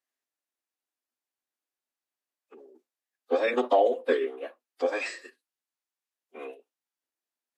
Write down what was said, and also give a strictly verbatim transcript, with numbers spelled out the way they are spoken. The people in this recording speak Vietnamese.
Tôi thấy nó tốn tiền nha, tôi thấy ừ.